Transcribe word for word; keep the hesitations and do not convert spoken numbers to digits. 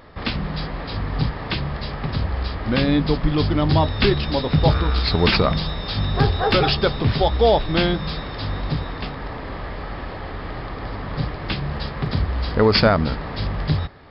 Man, don't be looking at my bitch, motherfucker. So what's up? Better step the fuck off, man. Hey, what's happening?